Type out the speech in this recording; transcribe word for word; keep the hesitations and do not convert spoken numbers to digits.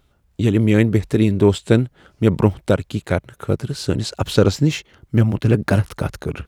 ییٚلہ میٲنۍ بہترین دوستن مےٚ برٛونٛہہ ترقی کرنہٕ خٲطرٕ سٲنس افسرس نش مےٚ متعلق غلط کتھ کٔر۔